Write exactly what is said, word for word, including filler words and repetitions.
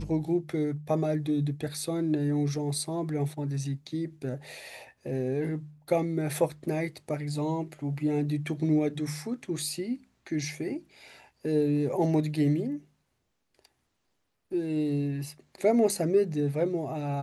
regroupe euh, pas mal de, de personnes et on joue ensemble, on fait des équipes euh, comme Fortnite par exemple, ou bien des tournois de foot aussi que je fais euh, en mode gaming. Et vraiment, ça m'aide vraiment à